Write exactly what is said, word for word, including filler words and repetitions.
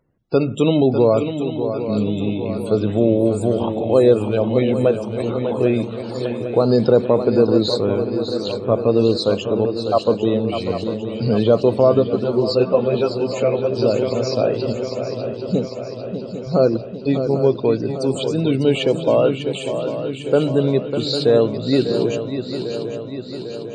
tanto no meu gosto e fazer, vou, vou recorrer ao mesmo método que recorri quando entrei para a P W C, para a P W C, estava a para a P M G. Já estou a falar da P W C, talvez já estou a puxar uma desejo, não sei. Olha, digo-me uma coisa, estou vestindo os meus chapéus, estando na minha posição, dia de hoje.